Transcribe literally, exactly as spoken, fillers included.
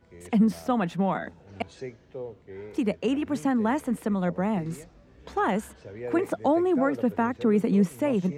and so much more. fifty to eighty percent less than similar brands. Plus, Quince only works with factories that use safe and